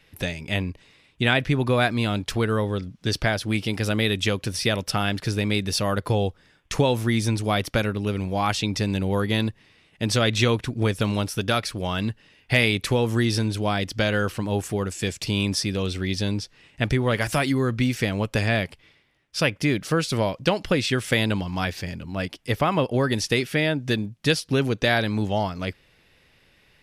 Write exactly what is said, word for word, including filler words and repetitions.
thing. And, you know, I had people go at me on Twitter over this past weekend because I made a joke to the Seattle Times because they made this article, twelve reasons why it's better to live in Washington than Oregon. And so I joked with them once the Ducks won, hey, twelve reasons why it's better from oh four to fifteen, see those reasons. And people were like, I thought you were a B fan, what the heck? It's like, dude, first of all, don't place your fandom on my fandom. Like, if I'm an Oregon State fan, then just live with that and move on. Like,